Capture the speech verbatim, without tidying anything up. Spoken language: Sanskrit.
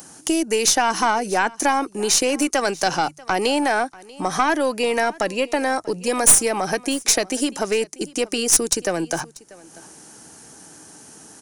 के देशाः यात्रां निषेधितवन्तः। अनेन महारोगेण पर्यटन उद्यमस्य महती क्षतिः भवेत् इत्यपि सूचितवन्तः।